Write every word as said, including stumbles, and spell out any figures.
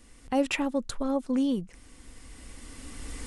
I have traveled twelve leagues.